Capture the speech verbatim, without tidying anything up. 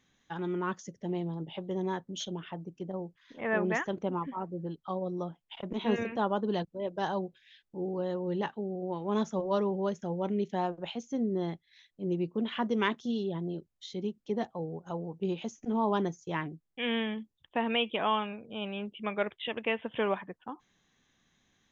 انا من عكسك تماما، انا بحب ان انا اتمشى مع حد كده و... ايه ده بجد؟ ونستمتع مع بعض بال اه والله بحب ان احنا امم. نستمتع مع بعض بالاجواء بقى و... و... ولا و... وانا اصوره وهو يصورني، فبحس ان ان بيكون حد معاكي يعني شريك كده، او او بيحس ان هو ونس يعني. امم. فهماكي اه. يعني انتي ما جربتيش قبل كده سفر لوحدك صح؟